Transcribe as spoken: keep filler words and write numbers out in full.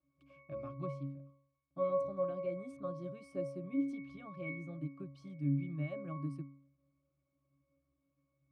Margot Siffer. En entrant dans l'organisme, un virus se multiplie en réalisant des copies de lui-même lors de ce